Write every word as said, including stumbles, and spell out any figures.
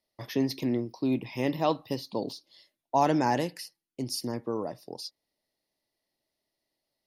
Options can include handheld pistols, automatics, and sniper rifles.